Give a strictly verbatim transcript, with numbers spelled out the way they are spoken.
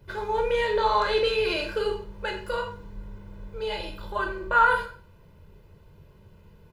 คำว่าเมียน้อยดิคือมันก็เมียอีกคนปะ